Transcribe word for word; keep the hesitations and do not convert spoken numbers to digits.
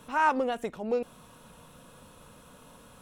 ภาพมึงอะสิทธิ์ของมึง